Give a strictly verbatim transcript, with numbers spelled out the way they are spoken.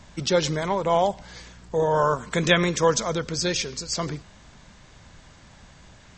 be judgmental at all or condemning towards other positions that some people